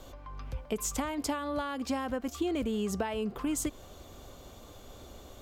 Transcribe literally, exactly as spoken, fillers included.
It's time to unlock job opportunities by increasing